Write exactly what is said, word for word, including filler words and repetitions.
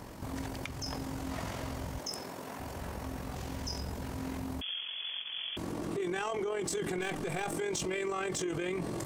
Okay, now I'm going to connect the half inch mainline tubing